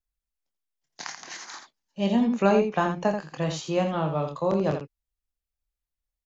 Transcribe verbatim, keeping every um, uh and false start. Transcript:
Eren flor i planta que creixien al balcó i al pati.